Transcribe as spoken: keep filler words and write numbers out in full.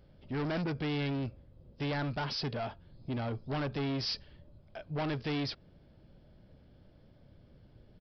You remember being the ambassador, you know, one of these, one of these